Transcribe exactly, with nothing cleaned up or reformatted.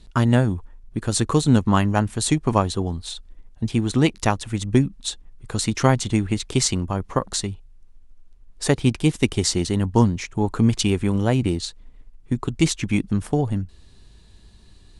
I know, because a cousin of mine ran for supervisor once, and he was licked out of his boots because he tried to do his kissing by proxy. Said he'd give the kisses in a bunch to a committee of young ladies, who could distribute them for him.